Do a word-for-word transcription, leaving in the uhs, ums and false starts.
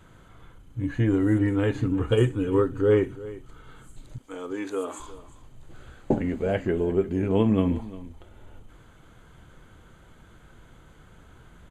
You see they're really nice and bright and they work great. Now these, uh, let me get back here a little bit, these aluminum